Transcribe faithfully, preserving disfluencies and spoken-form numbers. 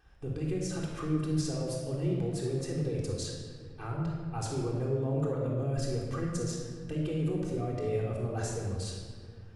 The bigots had proved themselves unable to intimidate us, and, as we were no longer at the mercy of printers, they gave up the idea of molesting us.